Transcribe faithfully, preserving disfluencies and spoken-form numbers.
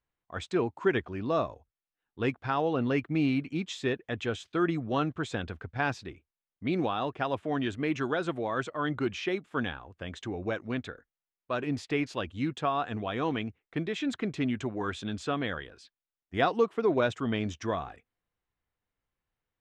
are still critically low. Lake Powell and Lake Mead each sit at just thirty-one percent of capacity. Meanwhile, California's major reservoirs are in good shape for now, thanks to a wet winter. But in states like Utah and Wyoming, conditions continue to worsen in some areas. The outlook for the West remains dry.